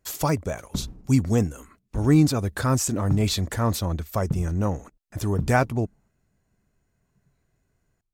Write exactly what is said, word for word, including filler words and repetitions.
Fight battles. We win them. Marines are the constant our nation counts on to fight the unknown. And through adaptable